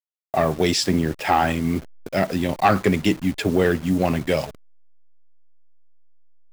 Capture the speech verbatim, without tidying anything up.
are wasting your time, uh, you know, aren't going to get you to where you want to go.